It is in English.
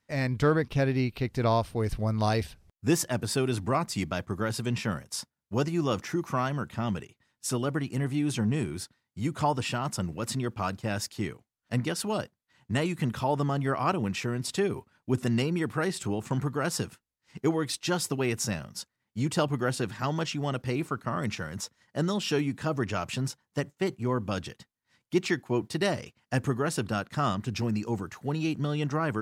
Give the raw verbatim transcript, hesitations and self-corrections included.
And Dermot Kennedy kicked it off with One Life. This episode is brought to you by Progressive Insurance. Whether you love true crime or comedy, celebrity interviews or news, you call the shots on what's in your podcast queue. And guess what? Now you can call them on your auto insurance too with the Name Your Price tool from Progressive. It works just the way it sounds. You tell Progressive how much you want to pay for car insurance, and they'll show you coverage options that fit your budget. Get your quote today at progressive dot com to join the over twenty-eight million drivers